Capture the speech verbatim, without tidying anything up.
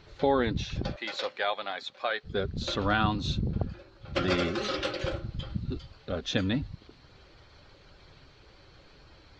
four inch piece of galvanized pipe that surrounds the uh, chimney.